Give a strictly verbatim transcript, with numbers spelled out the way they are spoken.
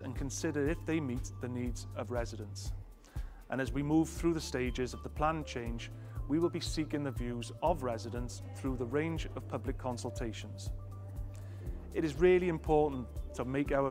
and consider if they meet the needs of residents. And as we move through the stages of the plan change, we will be seeking the views of residents through the range of public consultations. It is really important to make our